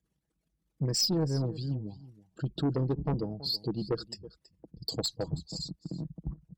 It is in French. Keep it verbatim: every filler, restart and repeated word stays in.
Mais si j'avais envie, moi, plutôt d'indépendance, de liberté, de transparence.